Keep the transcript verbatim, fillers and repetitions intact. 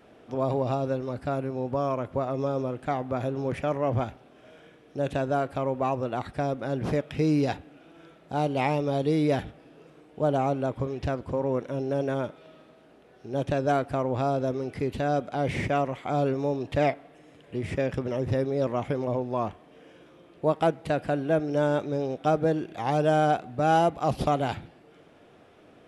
وهو هذا المكان المبارك وأمام الكعبة المشرفة، نتذاكر بعض الأحكام الفقهية العملية، ولعلكم تذكرون أننا نتذاكر هذا من كتاب الشرح الممتع للشيخ ابن عثيمين رحمه الله. وقد تكلمنا من قبل على باب الصلاة،